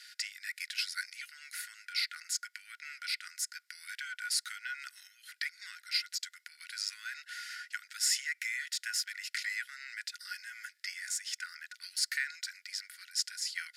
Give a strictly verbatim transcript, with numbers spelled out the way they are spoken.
die energetische Sanierung von Bestandsgebäuden. Bestandsgebäude, das können auch denkmalgeschützte Gebäude sein. Ja, und was hier gilt, das will ich klären mit einem, der sich damit auskennt. In diesem Fall ist das Jörg